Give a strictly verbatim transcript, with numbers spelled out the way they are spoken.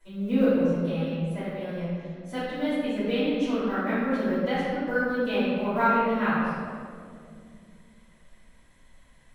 I knew it was a gang, said Amelia. Septimus, these abandoned children are members of a desperate burgling gang who are robbing the house.